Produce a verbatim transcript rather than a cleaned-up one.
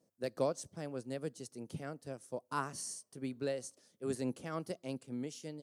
that God's plan was never just encounter for us to be blessed. It was encounter and commission